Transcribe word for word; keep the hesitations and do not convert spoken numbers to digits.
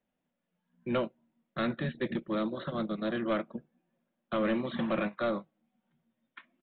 no, antes de que podamos abandonar el barco, habremos embarrancado.